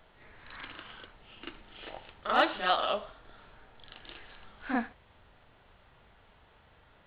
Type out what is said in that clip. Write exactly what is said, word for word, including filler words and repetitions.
I like mellow. Huh.